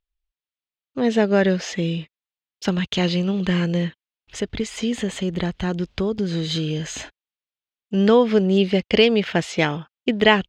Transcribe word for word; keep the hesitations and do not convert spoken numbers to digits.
Mas agora eu sei. Sua maquiagem não dá, né? Você precisa ser hidratado todos os dias. Novo Nivea Creme Facial. Hidrata!